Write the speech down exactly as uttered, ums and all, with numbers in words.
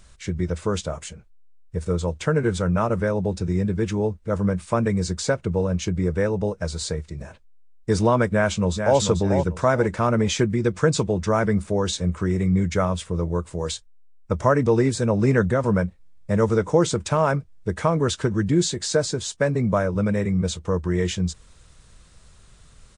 should be the first option. If those alternatives are not available to the individual, government funding is acceptable and should be available as a safety net. Islamic nationals, nationals also believe the private economy should be the principal driving force in creating new jobs for the workforce. The party believes in a leaner government, and over the course of time, the Congress could reduce excessive spending by eliminating misappropriations.